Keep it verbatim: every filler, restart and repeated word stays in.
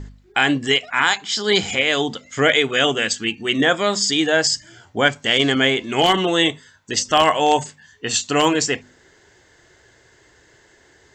And they actually held pretty well this week. We never see this with Dynamite. Normally, they start off as strong as they